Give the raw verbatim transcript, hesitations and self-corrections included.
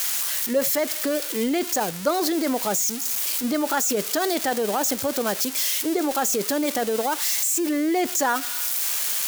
le fait que l'État, dans une démocratie, une démocratie est un état de droit, c'est pas automatique, une démocratie est un état de droit si l'État